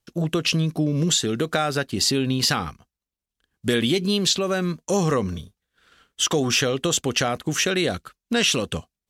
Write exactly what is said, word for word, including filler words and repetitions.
útočníků musil dokázati silný sám. Byl jedním slovem ohromný. Zkoušel to zpočátku všelijak, nešlo to.